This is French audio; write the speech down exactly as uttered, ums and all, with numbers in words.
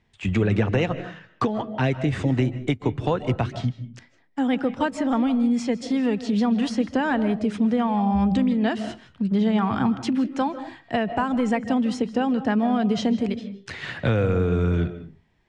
Studio Lagardère, quand a été fondée EcoProd et par qui? Alors EcoProd, c'est vraiment une initiative qui vient du secteur. Elle a été fondée en deux mille neuf, donc déjà il y a un, un petit bout de temps, euh, par des acteurs du secteur, notamment euh, des chaînes télé. Euh...